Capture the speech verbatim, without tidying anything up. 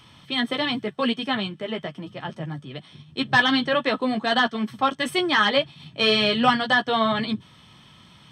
finanziariamente e politicamente le tecniche alternative. Il Parlamento europeo comunque ha dato un forte segnale e lo hanno dato in